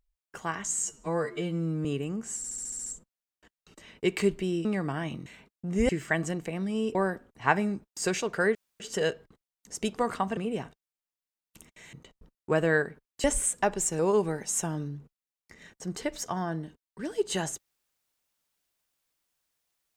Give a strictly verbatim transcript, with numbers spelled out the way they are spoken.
class or in meetings. It could be in your mind, to friends and family, or having social courage to speak more confident media. Whether this episode over some some tips on really just